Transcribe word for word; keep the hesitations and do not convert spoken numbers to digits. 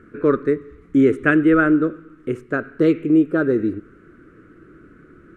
corte y están llevando esta técnica de